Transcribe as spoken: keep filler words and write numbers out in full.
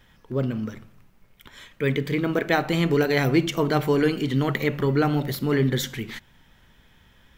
One number. Twenty three number पे आते हैं, बोला गया which of the following is not a problem of small industry.